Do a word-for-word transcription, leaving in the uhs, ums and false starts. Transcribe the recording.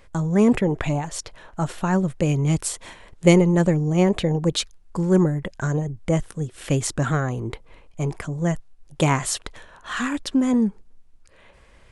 A lantern passed, a file of bayonets, then another lantern which glimmered on a deathly face behind, and Colette gasped, "Hartmann!"